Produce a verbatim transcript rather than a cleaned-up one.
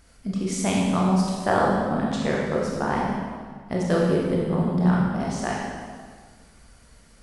and he sank almost fell on a chair close by, as though he had been mown down by a scythe.